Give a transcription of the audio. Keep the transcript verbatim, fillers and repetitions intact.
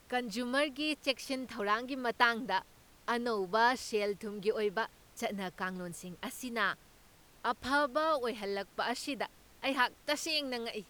ꯀꯟꯖꯨꯃꯔꯒꯤ ꯆꯦꯛꯁꯤꯟ ꯊꯧꯔꯥꯡꯒꯤ ꯃꯇꯥꯡꯗ ꯑꯅꯧꯕ ꯁꯦꯜ ꯊꯨꯝꯒꯤ ꯑꯣꯏꯕ ꯆꯠꯅ ꯀꯥꯡꯂꯣꯟꯁꯤꯡ ꯑꯁꯤꯅ ꯑꯐꯕ ꯑꯣꯏꯍꯜꯂꯛꯄ ꯑꯁꯤꯗ ꯑꯩꯍꯥꯛ ꯇꯁꯦꯡꯅ ꯉꯛꯏ ꯫